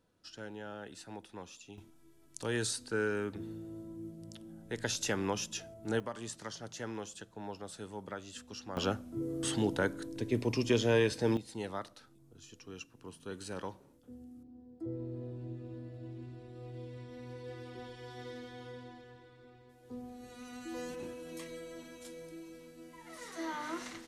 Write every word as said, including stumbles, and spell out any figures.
i samotności. To jest y, jakaś ciemność, najbardziej straszna ciemność, jaką można sobie wyobrazić w koszmarze. Smutek, takie poczucie, że jestem nic nie wart, że się czujesz po prostu jak zero.